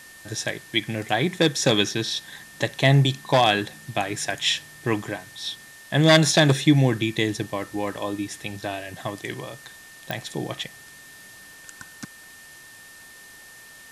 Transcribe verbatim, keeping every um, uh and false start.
the site. We're going to write web services that can be called by such programs. And we'll understand a few more details about what all these things are and how they work. Thanks for watching.